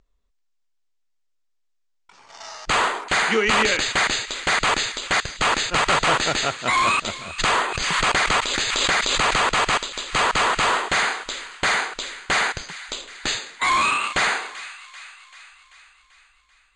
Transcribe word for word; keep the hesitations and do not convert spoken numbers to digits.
You idiot!